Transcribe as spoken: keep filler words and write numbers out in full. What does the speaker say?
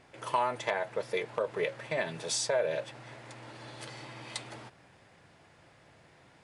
contact with the appropriate pin to set it.